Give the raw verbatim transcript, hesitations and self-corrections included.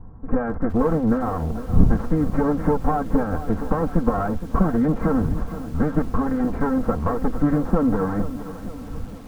Podcast is loading now. The Steve Jones Show podcast is sponsored by Purdy Insurance. Visit Purdy Insurance on Market Street in Sunbury.